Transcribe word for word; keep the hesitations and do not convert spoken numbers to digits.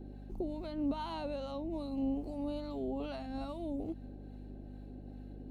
กูเป็นบ้าไปแล้วมึงกูไม่รู้แล้ว